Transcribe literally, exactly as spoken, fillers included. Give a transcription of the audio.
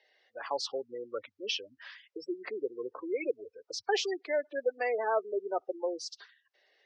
the household name recognition, is that you can get a little creative with it, especially a character that may have maybe not the most